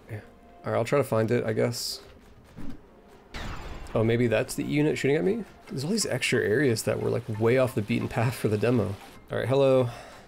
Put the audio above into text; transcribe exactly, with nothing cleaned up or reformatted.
Yeah. Alright, I'll try to find it, I guess. Oh, maybe that's the unit shooting at me? There's all these extra areas that were like way off the beaten path for the demo. Alright, hello.